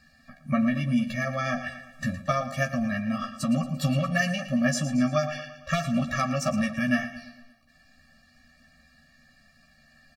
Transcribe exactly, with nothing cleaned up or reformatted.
มันไม่ได้มีแค่ว่าถึงเป้าแค่ตรงนั้นเนาะสมมติสมมตินะนี่ผมแอสซูมนะว่าถ้าสมมติทำแล้วสำเร็จด้วยนะ